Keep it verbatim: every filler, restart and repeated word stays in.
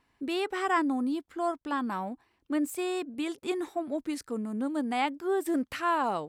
बे भारा न'नि फ्ल'र प्लानआव मोनसे बिल्ट इन ह'म अफिसखौ नुनो मोननाया गोजोनथाव।